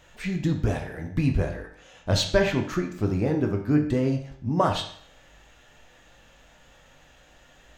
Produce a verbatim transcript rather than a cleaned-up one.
If you do better and be better, a special treat for the end of a good day must